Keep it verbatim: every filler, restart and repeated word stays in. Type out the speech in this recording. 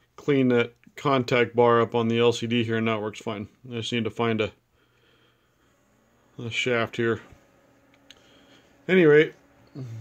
clean that contact bar up on the L C D here, and that works fine. I just need to find a, a shaft here. At any rate,